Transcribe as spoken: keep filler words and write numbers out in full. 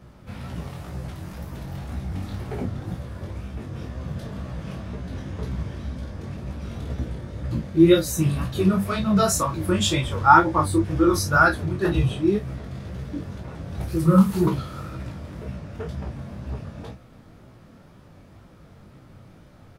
E assim, aqui não foi inundação, aqui foi enchente. A água passou com velocidade, com muita energia, quebrando tudo.